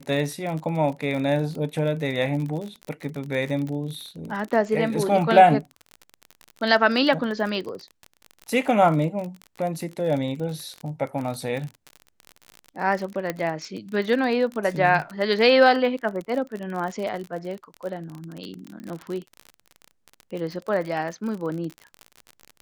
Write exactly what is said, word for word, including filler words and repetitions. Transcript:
Entonces sí, son como que unas ocho horas de viaje en bus, porque pues voy a ir en bus. eh, Ah, te vas a ir en Es, es bus. como ¿Y un con, qué- plan. con la familia o con los amigos? Sí, con los amigos, un plancito de amigos, como para conocer. Ah, eso por allá, sí. Pues yo no he ido por Sí. allá. O sea, yo sí he ido al eje cafetero, pero no hace al Valle de Cocora, no, no, he, no, no fui. Pero eso por allá es muy bonito.